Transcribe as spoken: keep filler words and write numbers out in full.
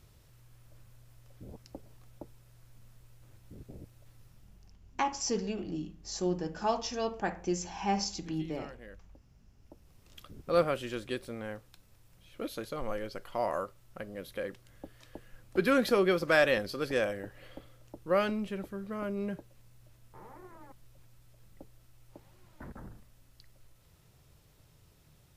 Absolutely. So the cultural practice has to be there. I love how she just gets in there. She's supposed to say something like it's a car. I can escape. But doing so will give us a bad end, so let's get out of here. Run, Jennifer, run.